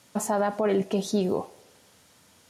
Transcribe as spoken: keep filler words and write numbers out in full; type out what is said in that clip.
pasada por el quejigo.